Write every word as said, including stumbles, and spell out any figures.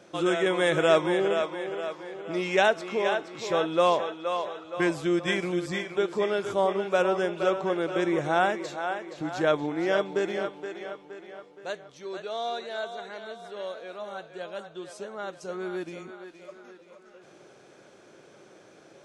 بزرگ مهربون نیت کن انشالله به زودی روزی بکنه خانوم برات امضا کنه بری حج، تو جوونی هم بری. بعد جدای از همه زائرها حداقل دو سه مرتبه بری.